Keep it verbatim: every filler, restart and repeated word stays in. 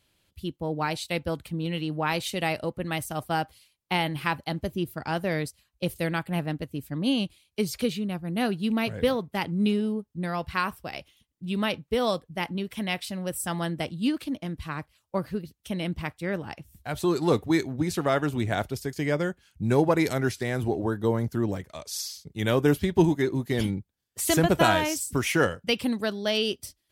people? Why should I build community? Why should I open myself up and have empathy for others if they're not going to have empathy for me? Is because you never know. You might right. build that new neural pathway. You might build that new connection with someone that you can impact or who can impact your life. Absolutely. Look, we we survivors, we have to stick together. Nobody understands what we're going through like us. You know, there's people who can, who can sympathize, sympathize for sure. They can relate.